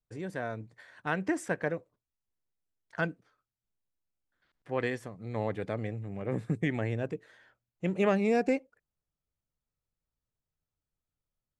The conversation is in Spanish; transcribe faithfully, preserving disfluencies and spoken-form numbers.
Sí, o sea, antes sacaron, an- por eso, no, yo también me muero, imagínate, Im- imagínate,